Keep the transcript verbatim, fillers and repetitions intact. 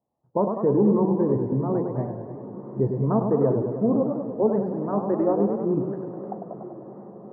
Pot ser un nombre decimal exacte, decimal periòdic pur o decimal periòdic mixt.